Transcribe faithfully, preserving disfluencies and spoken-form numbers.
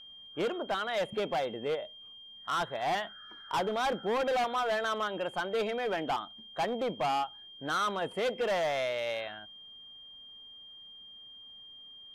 எறும்பு தானா எஸ்கேப் ஆயிடுது. ஆக அது மாதிரி போடலாமா வேணாமாங்கிற சந்தேகமே வேண்டாம். கண்டிப்பா நாம சேர்க்கிற